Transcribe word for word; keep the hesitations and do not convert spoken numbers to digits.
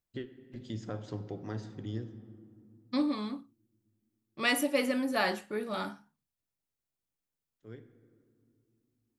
que aqui, sabe, são um pouco mais frias. Uhum. Mas você fez amizade por lá. Oi?